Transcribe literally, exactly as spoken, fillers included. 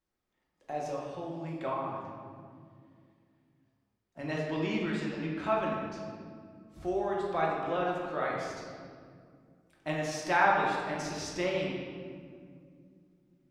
as a holy God. And as believers in the new covenant, forged by the blood of Christ, and established and sustained